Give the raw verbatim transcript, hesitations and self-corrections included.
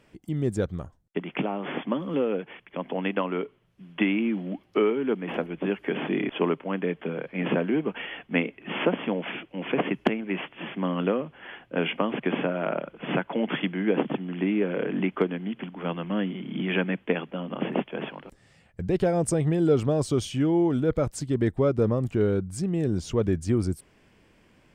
immédiatement. Il y a des classements, là, quand on est dans le D ou E, là, mais ça veut dire que c'est sur le point d'être euh, insalubre. Mais ça, si on, f- on fait cet investissement-là, euh, je pense que ça, ça contribue à stimuler euh, l'économie, puis le gouvernement, il n'est jamais perdant dans ces situations-là. Dès quarante-cinq mille logements sociaux, le Parti québécois demande que dix mille soient dédiés aux études.